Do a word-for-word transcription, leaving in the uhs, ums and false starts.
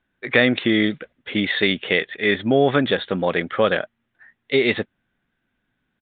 GameCube P C kit is more than just a modding product. It is a